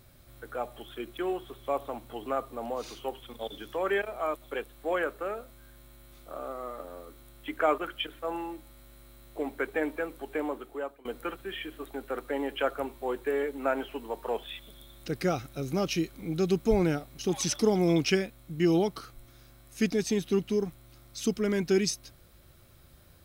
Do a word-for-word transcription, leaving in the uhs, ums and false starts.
така посветил. С това съм познат на моята собствена аудитория, а пред твоята а, ти казах, че съм компетентен по тема, за която ме търсиш, и с нетърпение чакам твоите нанес от въпроси. Така, значи да допълня, защото си скромно момче, биолог, фитнес инструктор, суплементарист,